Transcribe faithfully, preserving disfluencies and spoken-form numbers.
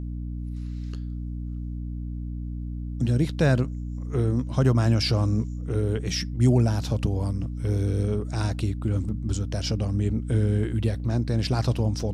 Ugye a Richter ö, hagyományosan ö, és jól láthatóan ö, áll ki különböző társadalmi ö, ügyek mentén, és láthatóan fontos.